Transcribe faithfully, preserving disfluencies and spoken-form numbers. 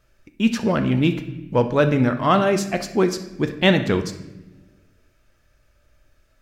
each one unique while blending their on-ice exploits with anecdotes